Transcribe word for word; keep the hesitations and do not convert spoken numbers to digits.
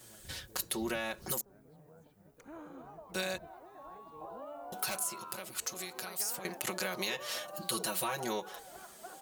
które no, edukacji o prawach człowieka w swoim programie, dodawaniu